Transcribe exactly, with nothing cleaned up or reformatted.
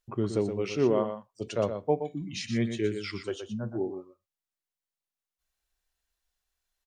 Gdy zauważyła, zaczęła popiół i śmiecie zrzucać mi na głowę.